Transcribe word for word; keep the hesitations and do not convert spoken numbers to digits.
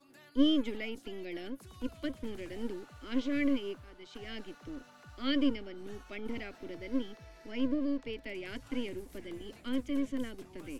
ಈ ಜುಲೈ ತಿಂಗಳ ಇಪ್ಪತ್ತ್ಮೂರರಂದು ಆಷಾಢ ಏಕಾದಶಿಯಾಗಿತ್ತು. ಆ ದಿನವನ್ನು ಪಂಢರಾಪುರದಲ್ಲಿ ವೈಭವೋಪೇತ ಯಾತ್ರೆಯ ರೂಪದಲ್ಲಿ ಆಚರಿಸಲಾಗುತ್ತದೆ.